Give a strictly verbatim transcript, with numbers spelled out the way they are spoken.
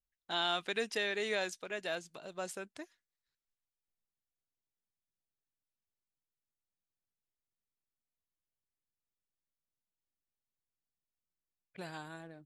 Ah, pero chévere, y vas por allá es ba- bastante. Claro.